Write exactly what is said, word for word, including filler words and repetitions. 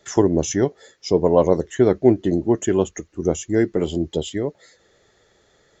Formació sobre la redacció de continguts i l'estructuració i presentació